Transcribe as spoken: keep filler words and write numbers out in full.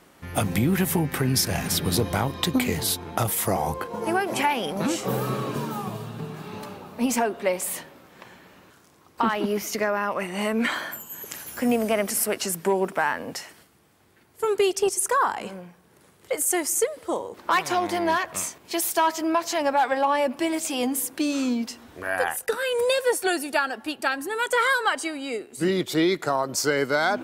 A beautiful princess was about to kiss a frog. He won't change. He's hopeless. I used to go out with him. Couldn't even get him to switch his broadband. From B T to Sky? Mm. But it's so simple. I told him that. He just started muttering about reliability and speed. But Sky never slows you down at peak times, no matter how much you use. B T can't say that.